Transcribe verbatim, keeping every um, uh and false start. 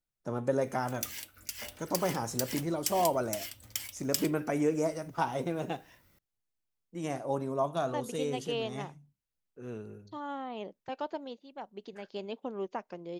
แต่มันเป็นรายการแบบก็ต้องไปหาศิลปินที่เราชอบอ่ะแหละศิลปินมันไปเยอะแยะจันทายใช่ไหมล่ะนี่ไงโอนิวร้องกับโรแต่ เซ่ Begin ใช่ไหม Again อ่ะเออใช่แต่ก็จะมีที่แบบ Begin Again ที่คนรู้จักกันเย